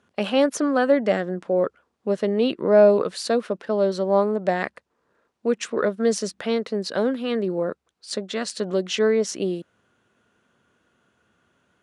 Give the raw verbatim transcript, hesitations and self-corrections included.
A handsome leather davenport, with a neat row of sofa pillows along the back, which were of Missus Panton's own handiwork, suggested luxurious ease.